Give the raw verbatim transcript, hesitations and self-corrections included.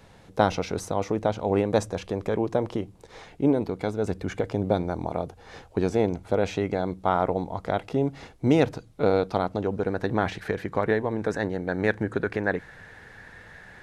társas összehasonlítás, ahol én vesztesként kerültem ki. Innentől kezdve ez egy tüskeként bennem marad, hogy az én feleségem, párom, akárkim miért ö, talált nagyobb örömet egy másik férfi karjaiban, mint az enyémben, miért működök én elég.